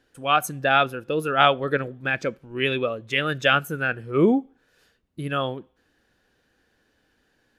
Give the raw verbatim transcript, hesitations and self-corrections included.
Watson, Dobbs, or if those are out, we're going to match up really well. Jalen Johnson on who? You know,